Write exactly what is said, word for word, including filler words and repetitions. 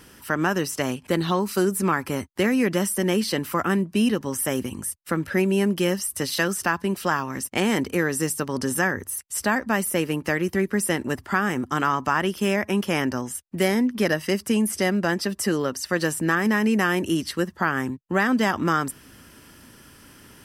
For Mother's Day, then Whole Foods Market. They're your destination for unbeatable savings. From premium gifts to show-stopping flowers and irresistible desserts. Start by saving thirty-three percent with Prime on all body care and candles. Then get a fifteen-stem bunch of tulips for just nine ninety-nine each with Prime. Round out Mom's